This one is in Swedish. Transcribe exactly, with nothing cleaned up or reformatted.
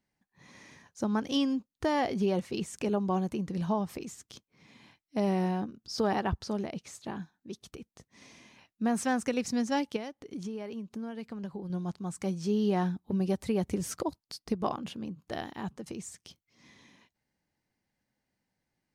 Så om man inte ger fisk eller om barnet inte vill ha fisk eh, så är Rapsol extra viktigt. Men Svenska livsmedelsverket ger inte några rekommendationer om att man ska ge omega tre tillskott till barn som inte äter fisk.